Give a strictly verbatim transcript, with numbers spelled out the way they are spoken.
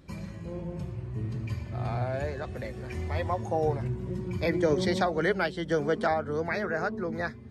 Đấy, rất là đẹp nè. Máy bóc khô nè. Em Trường sẽ sau clip này sẽ Trường về cho rửa máy ra hết luôn nha.